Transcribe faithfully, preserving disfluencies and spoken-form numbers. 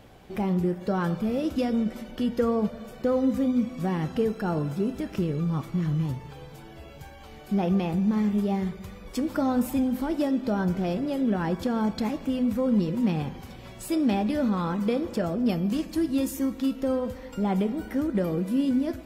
càng được toàn thế dân Kitô tôn vinh và kêu cầu dưới tước hiệu ngọt ngào này. Lạy mẹ Maria, chúng con xin phó dâng toàn thể nhân loại cho trái tim vô nhiễm mẹ. Xin mẹ đưa họ đến chỗ nhận biết Chúa Giêsu Kitô là đấng cứu độ duy nhất